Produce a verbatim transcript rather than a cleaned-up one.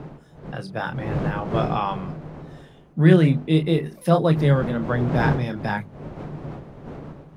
as Batman now, but, um, really, it it felt like they were gonna bring Batman back